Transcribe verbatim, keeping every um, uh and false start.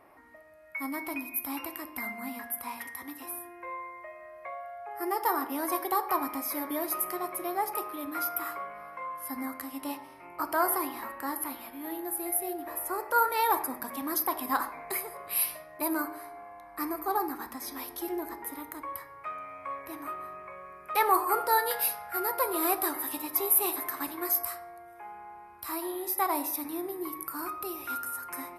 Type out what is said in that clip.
あなたに伝えたかった思いを伝えるためです。あなたは病弱だった私を病室から連れ出してくれました。そのおかげでお父さんやお母さんや病院の先生には相当迷惑をかけましたけどでもあの頃の私は生きるのが辛かった。でもでも本当にあなたに会えたおかげで人生が変わりました。退院したら一緒に海に行こうっていう約束、